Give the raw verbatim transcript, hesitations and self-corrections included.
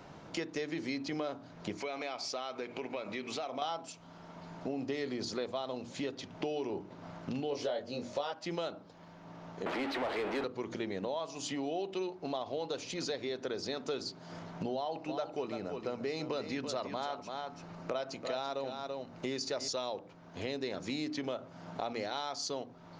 que teve vítima que foi ameaçada por bandidos armados. Um deles levaram um Fiat Toro no Jardim Fátima, vítima rendida por criminosos, e o outro uma Honda X R E trezentos no alto da colina. Também bandidos armados praticaram este assalto. Rendem a vítima, ameaçam,